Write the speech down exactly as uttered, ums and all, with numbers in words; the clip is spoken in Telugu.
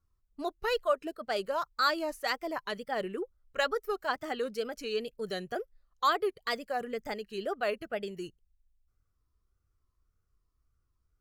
ముప్పై కోట్లకు పైగా ఆయా శాఖల అధికారులు ప్రభుత్వ ఖాతాలో జమ చేయని ఉదంతం, ఆడిట్ అధికారుల తనిఖీలో బయటపడింది.